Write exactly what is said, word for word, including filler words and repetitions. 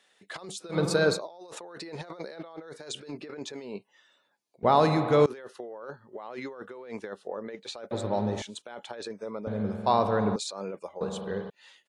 He comes to them and says, all authority in heaven and on earth has been given to me. While you go, therefore, while you are going, therefore, make disciples of all nations, baptizing them in the name of the Father, and of the Son, and of the Holy Spirit,